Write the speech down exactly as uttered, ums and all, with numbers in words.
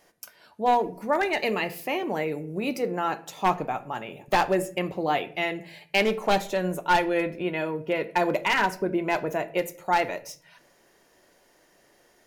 Well, growing up in my family, we did not talk about money. That was impolite. And any questions I would, you know, get, I would ask would be met with a, it's private.